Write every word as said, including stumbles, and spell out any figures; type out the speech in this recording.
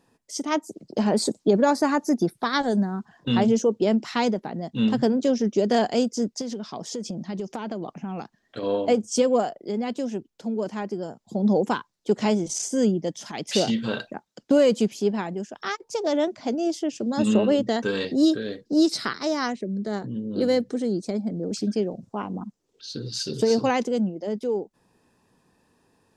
是他自还是也不知道是他自己发的呢、嗯、还是说别人拍的，反正他可能就是觉得、嗯、哎这这是个好事情，他就发到网上了、哦、哎结果人家就是通过他这个红头发就开始肆意的揣测批判，对，去批判，就说啊这个人肯定是什么所谓的医、嗯、医茶呀什么的、嗯、因为不是以前很流行这种话吗？是是，所以后来这个女的就